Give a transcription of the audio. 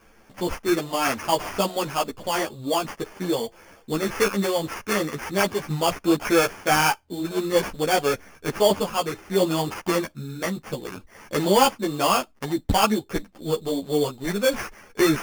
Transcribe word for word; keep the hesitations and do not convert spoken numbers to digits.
state of mind, how someone, how the client wants to feel. When they sit in their own skin, it's not just musculature, fat, leanness, whatever. It's also how they feel in their own skin mentally. And more often than not, and you probably could will, will, will agree to this, is